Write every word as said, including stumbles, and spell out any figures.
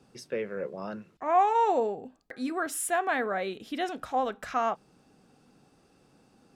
His favorite one. Oh, you were semi-right. He doesn't call the cop.